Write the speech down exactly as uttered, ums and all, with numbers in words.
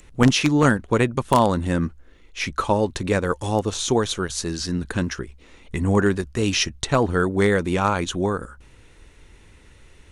When she learnt what had befallen him, she called together all the sorceresses in the country, in order that they should tell her where the eyes were.